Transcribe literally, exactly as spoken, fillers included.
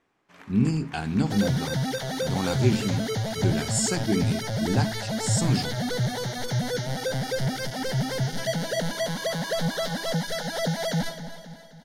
Né à Normandin, dans la région de la Saguenay-Lac-Saint-Jean.